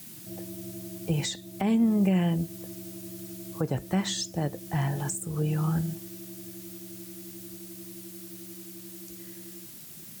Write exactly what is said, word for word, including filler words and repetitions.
és engedd, hogy a tested ellazuljon.